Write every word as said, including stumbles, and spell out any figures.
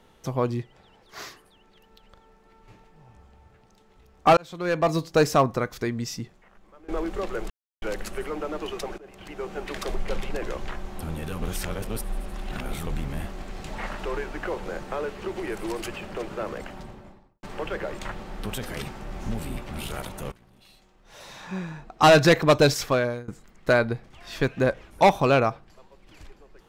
co chodzi. Ale szanuję bardzo tutaj soundtrack w tej misji. Mamy mały problem, Jack. Wygląda na to, że zamknęli drzwi do centrum komunikacyjnego. To niedobre, Sarah. Aż lubimy. To ryzykowne, ale spróbuję wyłączyć stąd zamek. Poczekaj. Poczekaj. Mówi żartowniś. Ale Jack ma też swoje... ten... świetne... O cholera.